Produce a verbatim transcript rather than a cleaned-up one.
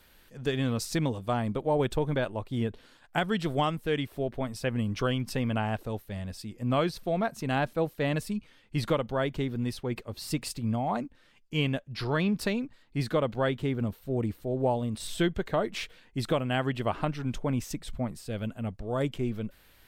in a similar vein, but while we're talking about Lockie, it average of one thirty-four point seven in Dream Team and A F L Fantasy. In those formats, in A F L Fantasy, he's got a break-even this week of sixty-nine. In Dream Team, he's got a break-even of forty-four, while in Supercoach, he's got an average of one twenty-six point seven and a break-even